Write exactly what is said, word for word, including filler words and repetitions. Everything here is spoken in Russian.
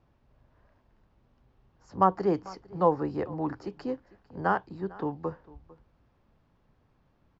смотреть новые мультики на ютуб